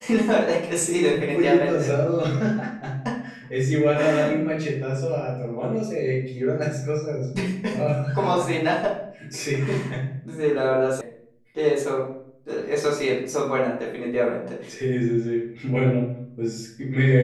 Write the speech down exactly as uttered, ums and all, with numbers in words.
La verdad es que sí, Un pollito definitivamente. asado es igual a darle un machetazo a tu hermano, se equilibran las cosas. No, Como si nada. sí. Sí, la verdad sí. Que eso, eso sí, son buenas, definitivamente. Sí, sí, sí. Bueno, pues me